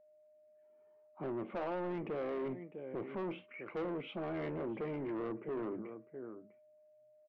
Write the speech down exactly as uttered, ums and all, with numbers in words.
On the following day, the first clear sign of danger appeared.